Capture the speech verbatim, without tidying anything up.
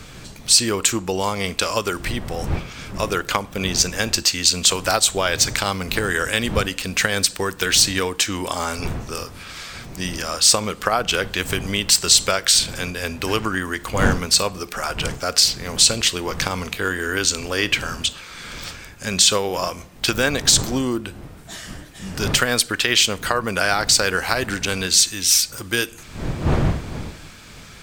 C O two belonging to other people, other companies and entities, and so that's why it's a common carrier. Anybody can transport their C O two on the the uh, Summit project if it meets the specs and, and delivery requirements of the project. That's, you know, essentially what common carrier is in lay terms. And so um, to then exclude the transportation of carbon dioxide or hydrogen is is a bit